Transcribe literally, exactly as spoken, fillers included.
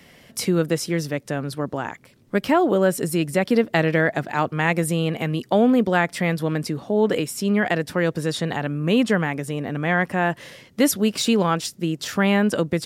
Two of this year's victims were Black. Raquel Willis is the executive editor of Out Magazine and the only Black trans woman to hold a senior editorial position at a major magazine in America. This week, she launched the Trans Obituary